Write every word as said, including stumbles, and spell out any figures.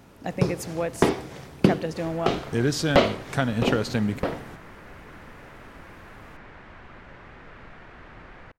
I think it's what's kept us doing well. It is uh, kind of interesting because